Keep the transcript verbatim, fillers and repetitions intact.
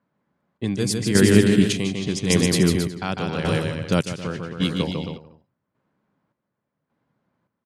In this period, he changed his name to Adelaer, Dutch for eagle.